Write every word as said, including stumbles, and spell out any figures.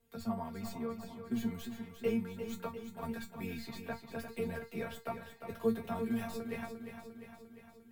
samaa visiota. Kysymys ei minusta, vaan tästä biisistä, tästä energiasta, että koitetaan yhdessä tehdä.